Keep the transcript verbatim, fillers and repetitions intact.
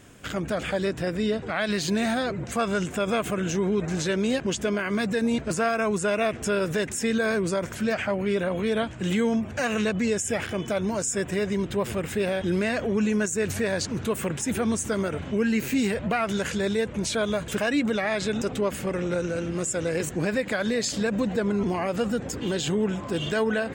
خمسة الحالات هذه عالجناها بفضل تضافر الجهود الجميع، مجتمع مدني، وزارة وزارات ذات صلة، وزارة الفلاحة وغيرها وغيرها. اليوم أغلبية الساحة متاع المؤسسات هذه متوفر فيها الماء، واللي مازال فيها متوفر بصفة مستمرة، واللي فيه بعض الإخلالات إن شاء الله في قريب العاجل تتوفر المسألة هذه. وهذاك علاش لابد من معاضدة مجهول الدولة